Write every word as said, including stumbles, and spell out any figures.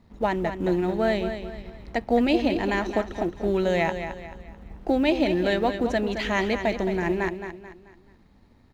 วันแบบมึงนะเว้ยแต่กูไม่เห็นอนาคตของกูเลยอะกูไม่เห็นเลยว่ากูจะมีทางได้ไปตรงนั้นอะ